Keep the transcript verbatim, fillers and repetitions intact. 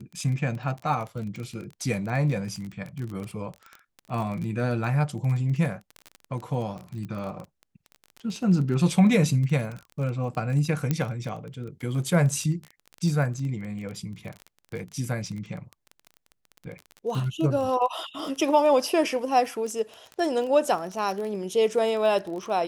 芯片它大部分就是简单一点的芯片，就比如说，嗯、呃，你的蓝牙主控芯片，包括你的，就甚至比如说充电芯片，或者说反正一些很小很小的，就是比如说计算器，计算机里面也有芯片，对，计算芯片嘛，对。哇，这个这个方面我确实不太熟悉。那你能给我讲一下，就是你们这些专业未来读出来